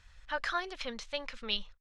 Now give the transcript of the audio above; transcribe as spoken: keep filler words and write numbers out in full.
How kind of him to think of me.